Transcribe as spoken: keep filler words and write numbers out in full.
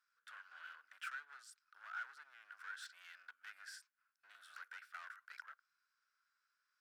turmoil. Detroit was, well, I was in university, and the biggest news was like they filed for bankruptcy.